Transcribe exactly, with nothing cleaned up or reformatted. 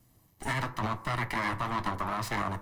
ehdottoman tärkeä ja tavoiteltava asia on, että